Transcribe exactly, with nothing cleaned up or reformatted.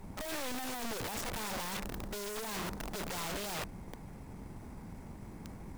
พรุ่งนี้มันยังหยุดราชการนะรู้หรือยังหยุดยาวด้วย